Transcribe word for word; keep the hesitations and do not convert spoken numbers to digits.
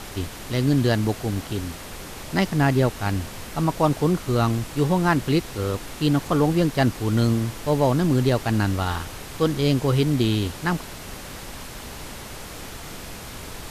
และเงินเดือนบ่คุ้มกินในขณะเดียวกันกรรมกรขนเครื่องอยู่โรงงานผลิตเกิบที่นครหลวงเวียงจันทน์ผู้หนึ่งก็เว้าในมือเดียวกันนั่นว่าตนเองก็เห็นดีนำ